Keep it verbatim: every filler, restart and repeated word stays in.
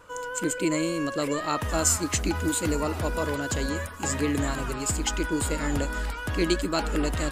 Fifty नहीं, मतलब आपका सिक्सटी टू से लेवल अपर होना चाहिए इस गिल्ड में आने के लिए, सिक्सटी टू से। एंड केडी की बात कर लेते हैं